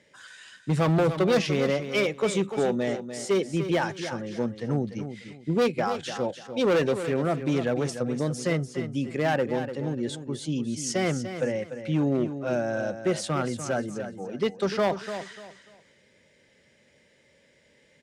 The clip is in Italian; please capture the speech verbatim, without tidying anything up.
Mi fa molto piacere e così come se vi piacciono i contenuti di Way Calcio, mi volete offrire una birra, questo mi consente di creare contenuti esclusivi sempre più eh, personalizzati per voi. Detto ciò,